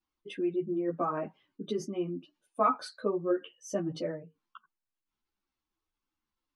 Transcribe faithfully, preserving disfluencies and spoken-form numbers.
situated nearby, which is named Fox Covert Cemetery.